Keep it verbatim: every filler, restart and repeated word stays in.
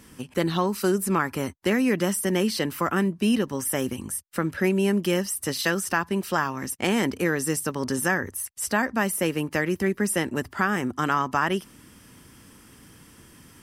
Then Whole Foods Market. They're your destination for unbeatable savings. From premium gifts to show-stopping flowers and irresistible desserts. Start by saving thirty-three percent with Prime on all body